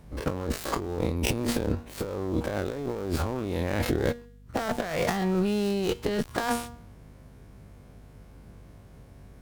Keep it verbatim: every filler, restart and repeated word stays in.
Phillips School in Kingston. So that label is wholly inaccurate. That's right, and we discussed